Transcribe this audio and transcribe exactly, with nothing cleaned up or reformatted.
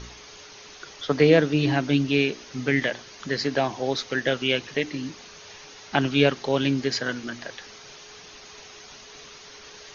So there we having a builder. This is the host builder we are creating, and we are calling this run method.